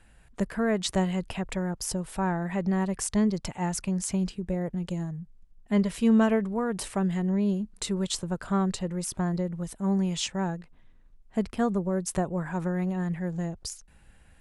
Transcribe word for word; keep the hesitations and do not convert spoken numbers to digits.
The courage that had kept her up so far had not extended to asking Saint Hubert again, and a few muttered words from Henri, to which the Vicomte had responded with only a shrug, had killed the words that were hovering on her lips.